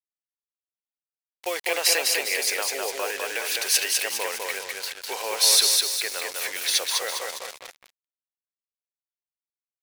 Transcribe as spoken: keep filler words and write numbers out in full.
Pojkarna sänker ner sina hovar i det löftesrika mörkret och hör sucken när de fylls av sjön.